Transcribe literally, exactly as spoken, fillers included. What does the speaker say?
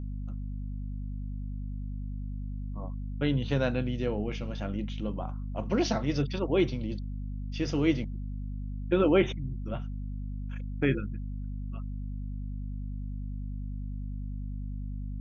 啊，所以你现在能理解我为什么想离职了吧？啊，不是想离职，其实我已经离职，其实我已经，其实我已经离职了。对的，对的。